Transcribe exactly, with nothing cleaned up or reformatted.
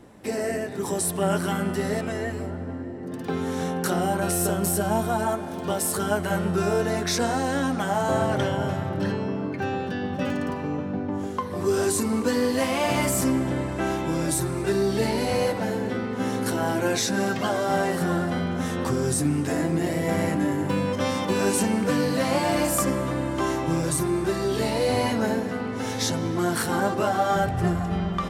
Bir қоспаған деме, қарасам саған басқадан бөлек жанарың. Өзің білесің, өзім білемін, қарашы байға көзімді мені. Өзің білесің, өзім білемін, шын махаббатның